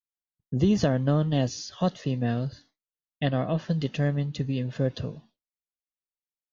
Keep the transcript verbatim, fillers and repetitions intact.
These are known as hot females and are often determined to be infertile.